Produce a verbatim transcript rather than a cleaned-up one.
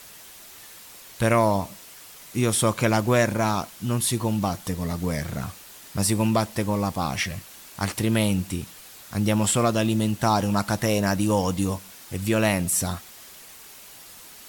Però io so che la guerra non si combatte con la guerra, ma si combatte con la pace, altrimenti andiamo solo ad alimentare una catena di odio e violenza.